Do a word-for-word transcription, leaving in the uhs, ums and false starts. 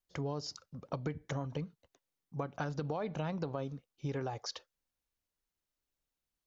was a bit daunting, but as the boy drank the wine, he relaxed.